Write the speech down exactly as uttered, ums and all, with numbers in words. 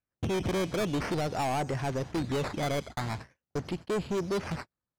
সেইবোৰৰ পৰা বেছিভাগ অহা দেখা যায় পি ভি এছ ইয়াৰত অহা, গতিকে সেইবোৰ